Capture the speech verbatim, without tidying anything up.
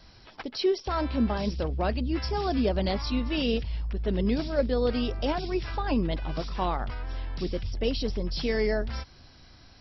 The Tucson combines the rugged utility of an S U V with the maneuverability and refinement of a car. With its spacious interior,